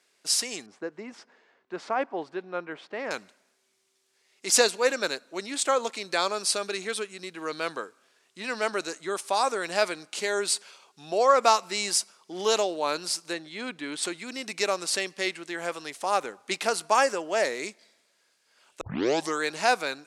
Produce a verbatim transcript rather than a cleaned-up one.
scenes that these disciples didn't understand. He says, wait a minute, when you start looking down on somebody, here's what you need to remember. You need to remember that your Father in heaven cares more about these little ones than you do, so you need to get on the same page with your Heavenly Father. Because, by the way, the Father in heaven